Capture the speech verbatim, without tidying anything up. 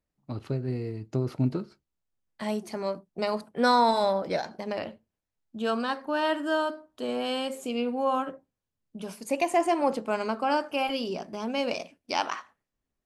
¿O fue de todos juntos? Ay, chamo, me gusta. No, ya, va, déjame ver. Yo me acuerdo de Civil War. Yo sé que se hace mucho, pero no me acuerdo qué día. Déjame ver, ya va.